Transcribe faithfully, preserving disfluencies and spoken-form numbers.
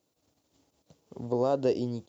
влада и никита